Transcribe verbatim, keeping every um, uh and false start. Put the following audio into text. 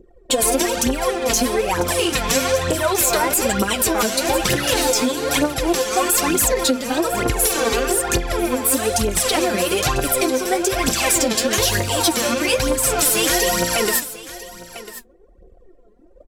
Just an idea to reality. It all starts in the minds of our toy creative team and our world-class research and development facilities. Once the idea is generated, it's implemented and tested to ensure age-appropriateness, safety, and